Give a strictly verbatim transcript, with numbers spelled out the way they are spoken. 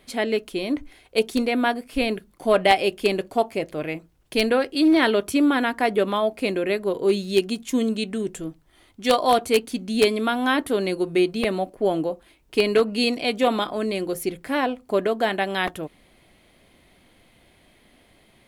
chale kend, e kinde mag kend koda e kend kokethore. Kendo inyalo tim mana ka joma okendorego oyie gi chunygi duto. Jo ot e kidieny ma ng'ato onego bedie mokwongo, kendo gin e joma onego sirkal kod oganda ng'ato